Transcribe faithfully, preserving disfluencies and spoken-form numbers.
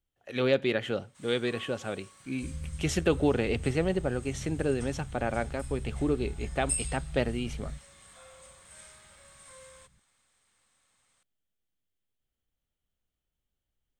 Le voy a pedir ayuda, le voy a pedir ayuda a Sabri. ¿Qué se te ocurre? Especialmente para lo que es centro de mesas para arrancar, porque te juro que está, está perdidísima.